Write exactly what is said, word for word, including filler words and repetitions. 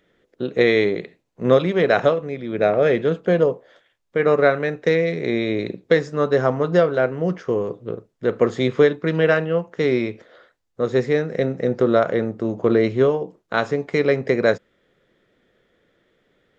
eh, no liberado ni librado de ellos, pero, pero realmente eh, pues nos dejamos de hablar mucho. De por sí fue el primer año que, no sé si en, en, en tu, la- en tu colegio hacen que la integración